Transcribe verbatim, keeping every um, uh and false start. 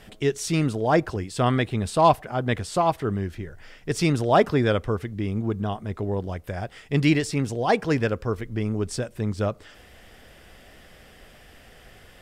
It seems likely, so I'm making a soft, I'd make a softer move here. It seems likely that a perfect being would not make a world like that. Indeed, it seems likely that a perfect being would set things up